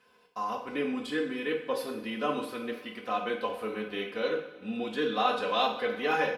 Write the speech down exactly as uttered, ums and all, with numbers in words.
آپ نے مجھے میرے پسندیدہ مصنف کی کتابیں تحفے میں دے کر مجھے لاجواب کر دیا ہے۔